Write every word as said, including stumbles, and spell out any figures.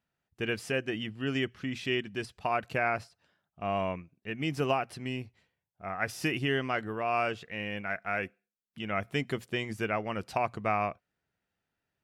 that have said that you've really appreciated this podcast. Um, it means a lot to me. Uh, I sit here in my garage and I, I, you know, I think of things that I want to talk about.